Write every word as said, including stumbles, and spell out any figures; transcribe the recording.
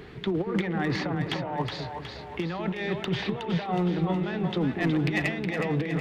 to organize some talks in order to slow down the momentum and anger of the